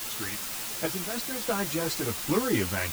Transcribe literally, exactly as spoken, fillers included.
Street, as investors digested a flurry of